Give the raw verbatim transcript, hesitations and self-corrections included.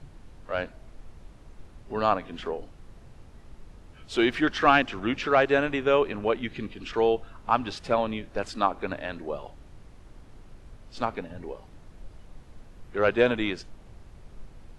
right? We're not in control. So if you're trying to root your identity, though, in what you can control, I'm just telling you that's not going to end well. It's not going to end well. Your identity is